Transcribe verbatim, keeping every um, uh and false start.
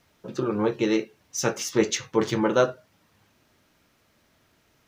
capítulo nueve quedé satisfecho, porque en verdad